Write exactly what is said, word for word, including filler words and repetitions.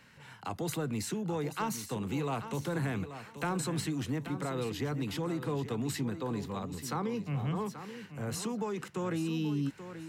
A posledný súboj Aston Villa Tottenham. Tam som si už nepripravil žiadnych žolíkov, to musíme Tony zvládnuť sami. Áno. Súboj, ktorý